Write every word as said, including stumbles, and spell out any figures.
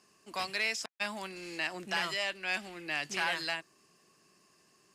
un congreso, no es un, un taller, mira, no es una charla. Mira.